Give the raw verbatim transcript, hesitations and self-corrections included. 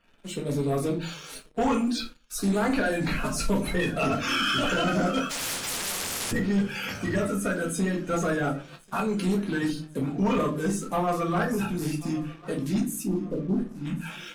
Schön, dass wir da sind. Und Sri Lanka in Kasopeda. Die ganze Zeit erzählt, dass er ja angeblich im Urlaub ist, aber solange sich die Indizien verbunden,